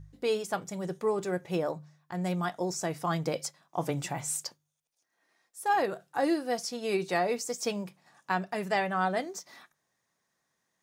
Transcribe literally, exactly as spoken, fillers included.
be something with a broader appeal, and they might also find it of interest. So over to you, Jo, sitting um, over there in Ireland.